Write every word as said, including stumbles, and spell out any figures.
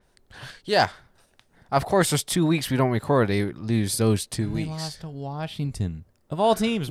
Yeah. Of course, those two weeks we don't record, they lose those two we weeks. We lost to Washington. Of all teams.